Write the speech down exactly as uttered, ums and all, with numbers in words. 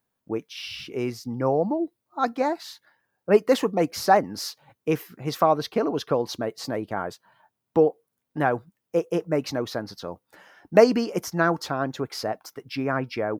which is normal, I guess. I mean, this would make sense if his father's killer was called Snake Eyes, but no, it, it makes no sense at all. Maybe it's now time to accept that G I. Joe